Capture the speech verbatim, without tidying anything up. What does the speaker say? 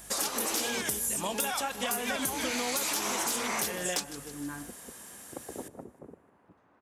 Them on black chat, girl, them don't know what to do.